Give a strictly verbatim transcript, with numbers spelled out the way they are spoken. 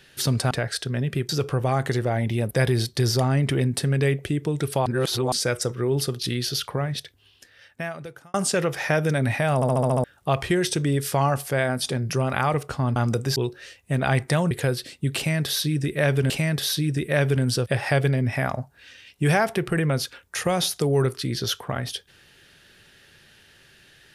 Sometimes text to many people. This is a provocative idea that is designed to intimidate people to follow sets of rules of Jesus Christ. Now, the concept of heaven and hell appears to be far-fetched and drawn out of context. That this will, and I don't, because you can't see the evidence. Can't see the evidence of a heaven and hell. You have to pretty much trust the word of Jesus Christ.